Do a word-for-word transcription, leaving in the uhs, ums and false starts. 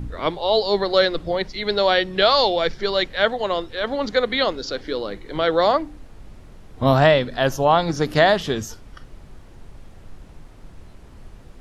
I'm all overlaying the points, even though I know I feel like everyone on everyone's going to be on this, I feel like. Am I wrong? Well, hey, as long as it cashes.